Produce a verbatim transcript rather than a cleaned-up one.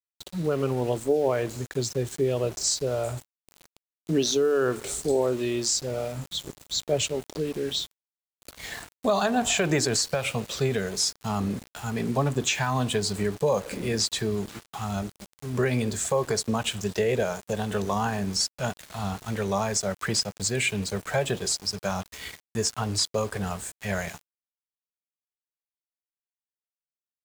women will avoid because they feel it's uh, reserved for these uh, sort of special pleaders? Well, I'm not sure these are special pleaders. Um, I mean, one of the challenges of your book is to uh, bring into focus much of the data that underlines, uh, uh, underlies our presuppositions or prejudices about this unspoken of area.